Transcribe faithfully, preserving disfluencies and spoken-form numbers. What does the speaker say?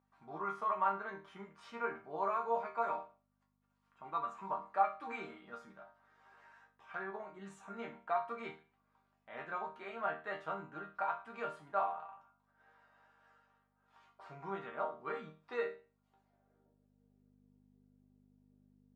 물을 썰어 만드는 김치를 뭐라고 할까요? 정답은 삼 번 깍두기였습니다. 팔공일삼 님 깍두기. 애들하고 게임할 때 전 늘 깍두기였습니다. 궁금해지네요. 왜 이때